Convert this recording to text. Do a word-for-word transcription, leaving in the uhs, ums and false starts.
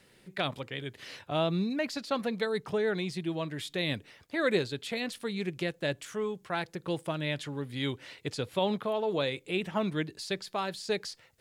complicated, um, makes it something very clear and easy to understand. Here it is, a chance for you to get that true practical financial review. It's a phone call away, eight hundred, six five six,